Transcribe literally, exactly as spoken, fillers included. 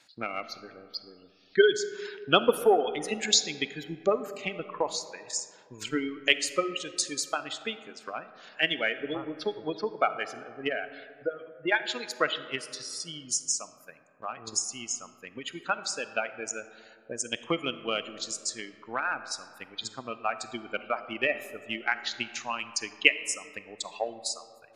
No, absolutely, absolutely. Good. Number four is interesting because we both came across this mm. through exposure to Spanish speakers, right? Anyway, we'll, we'll talk. We'll talk about this. And, yeah, the, the actual expression is to seize something, right? Mm. To seize something, which we kind of said like there's a there's an equivalent word which is to grab something, which is kind of like to do with the rapidez of you actually trying to get something or to hold something.